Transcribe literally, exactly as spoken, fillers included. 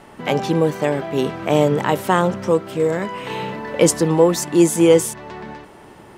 and chemotherapy. And I found ProCure is the most easiest